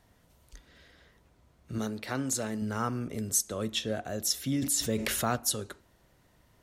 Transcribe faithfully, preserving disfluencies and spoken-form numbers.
Man kann seinen Namen ins Deutsche als Vielzweck-Fahrzeug